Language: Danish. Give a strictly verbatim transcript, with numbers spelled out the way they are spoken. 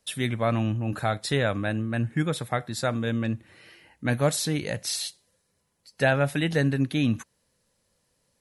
virkelig bare nogle, nogle karakterer, man, man hygger sig faktisk sammen med, men man kan godt se, at der er i hvert fald et eller andet den gen